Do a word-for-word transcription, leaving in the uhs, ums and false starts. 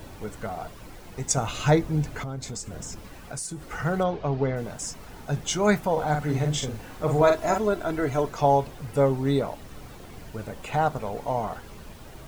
with God. It's a heightened consciousness, a supernal awareness, a joyful apprehension of what Evelyn Underhill called the real, with a capital R.